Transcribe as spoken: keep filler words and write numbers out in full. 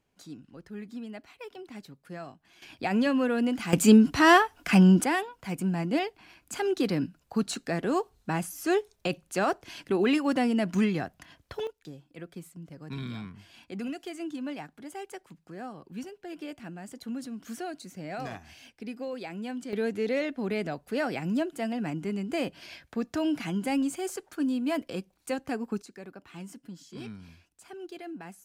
김, 뭐 돌김이나 파래김 다 좋고요. 양념으로는 다진 파, 간장, 다진 마늘, 참기름, 고춧가루, 맛술, 액젓, 그리고 올리고당이나 물엿, 통깨 이렇게 있으면 되거든요. 음. 눅눅해진 김을 약불에 살짝 굽고요. 위생백에 담아서 조물조물 부숴주세요. 네. 그리고 양념 재료들을 볼에 넣고요. 양념장을 만드는데 보통 간장이 세 스푼이면 액젓하고 고춧가루가 반 스푼씩, 음. 참기름, 맛술,